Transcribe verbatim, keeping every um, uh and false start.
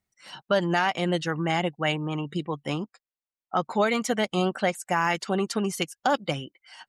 but not in the dramatic way many people think. According to the N C L E X Guide twenty twenty-six update,